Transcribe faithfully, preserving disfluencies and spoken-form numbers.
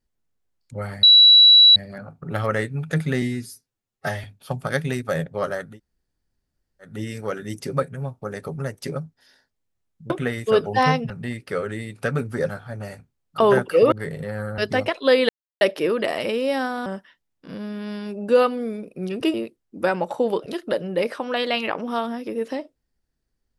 Và là hồi đấy cách ly, à không phải cách ly, vậy gọi là đi đi gọi là đi chữa bệnh đúng không, gọi là cũng là chữa. Cách ly Người rồi uống ta thuốc, đi kiểu đi tới bệnh viện à hay là cũng ừ ra kiểu bệnh viện ờ, người đi ta không? cách ly là, là kiểu để ờ, ừm, gom những cái vào một khu vực nhất định để không lây lan rộng hơn ha, kiểu như thế.